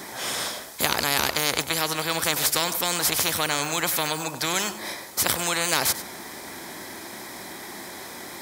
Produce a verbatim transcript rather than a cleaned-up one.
Ja, nou ja, uh, ik had er nog helemaal geen verstand van. Dus ik ging gewoon naar mijn moeder van, wat moet ik doen? Zeg mijn moeder, nou...